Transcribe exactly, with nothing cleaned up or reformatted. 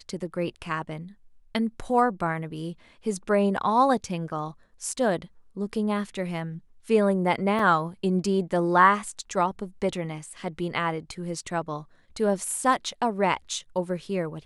to the great cabin, and poor Barnaby, his brain all a-tingle, stood looking after him, feeling that now, indeed, the last drop of bitterness had been added to his trouble, to have such a wretch overhear what